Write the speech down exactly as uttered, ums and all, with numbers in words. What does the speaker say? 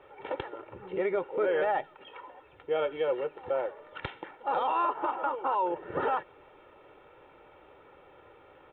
You gotta go quick yeah, back. You gotta, you gotta whip it back. Oh!